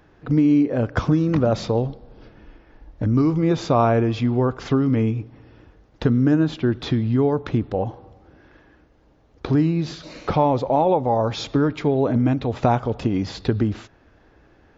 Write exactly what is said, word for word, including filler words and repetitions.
Make me a clean vessel and move me aside as you work through me to minister to your people. Please cause all of our spiritual and mental faculties to be